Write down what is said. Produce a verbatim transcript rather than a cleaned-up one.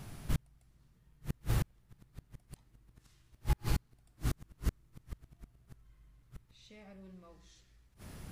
الشاعر والموج.